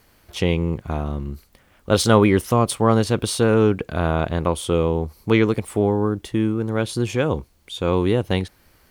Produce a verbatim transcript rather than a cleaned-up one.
watching. Um, let us know what your thoughts were on this episode, uh, and also what you're looking forward to in the rest of the show. So, yeah, thanks.